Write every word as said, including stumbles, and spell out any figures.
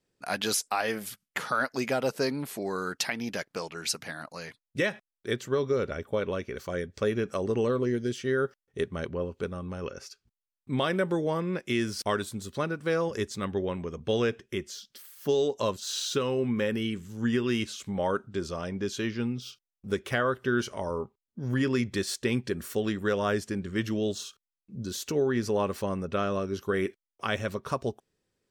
I just, I've currently got a thing for tiny deck builders, apparently. Yeah, it's real good. I quite like it. If I had played it a little earlier this year, it might well have been on my list. My number one is Artisans of Plentetvale. It's number one with a bullet. It's full of so many really smart design decisions. The characters are really distinct and fully realized individuals. The story is a lot of fun. The dialogue is great. I have a couple